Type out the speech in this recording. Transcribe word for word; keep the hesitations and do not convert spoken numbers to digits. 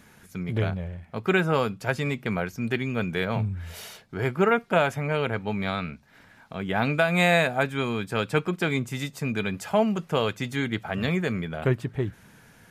습니까? 어, 그래서 자신 있게 말씀드린 건데요. 음. 왜 그럴까 생각을 해보면 어, 양당의 아주 저 적극적인 지지층들은 처음부터 지지율이 반영이 됩니다. 결집해 있.